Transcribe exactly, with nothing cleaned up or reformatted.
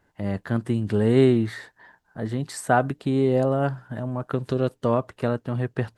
é, canta em inglês. A gente sabe que ela é uma cantora top, que ela tem um repertório